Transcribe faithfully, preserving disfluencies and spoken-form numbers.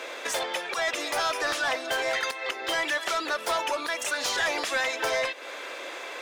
Waiting of the light, yeah. Blinded from the fog, what makes us shine bright, yeah.